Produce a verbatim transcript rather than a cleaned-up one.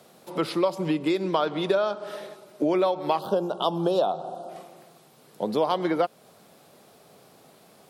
beschlossen, wir gehen mal wieder Urlaub machen am Meer. Und so haben wir gesagt,